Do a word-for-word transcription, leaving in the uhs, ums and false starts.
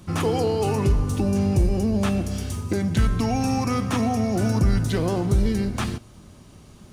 ਕੋਲ ਤੂੰ ਇੰਜ ਦੂਰ ਦੂਰ ਜਾਵੇਂ